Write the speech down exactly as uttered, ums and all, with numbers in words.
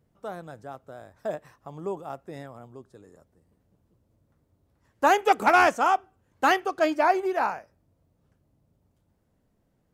آتا ہے نہ جاتا ہے، ہم لوگ آتے ہیں اور ہم لوگ چلے جاتے ہیں۔ ٹائم تو کھڑا ہے صاحب، ٹائم تو کہیں جا ہی نہیں رہا ہے۔